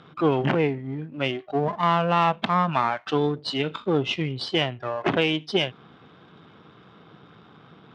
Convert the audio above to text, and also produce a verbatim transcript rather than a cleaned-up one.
个位于美国阿拉巴马州杰克逊县的非建